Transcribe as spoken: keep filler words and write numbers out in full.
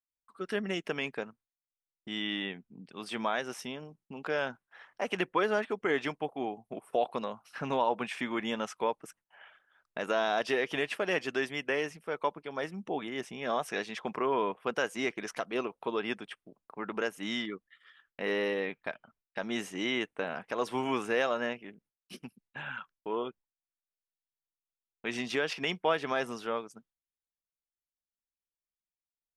Porque eu terminei também, cara. E os demais, assim, nunca. É que depois eu acho que eu perdi um pouco o foco no, no álbum de figurinha nas Copas. Mas a, a de, é que nem eu te falei, a de dois mil e dez assim, foi a Copa que eu mais me empolguei, assim. Nossa, a gente comprou fantasia, aqueles cabelos coloridos, tipo, cor do Brasil, é, ca- camiseta, aquelas vuvuzela, né? Que, pô, hoje em dia eu acho que nem pode mais nos jogos, né?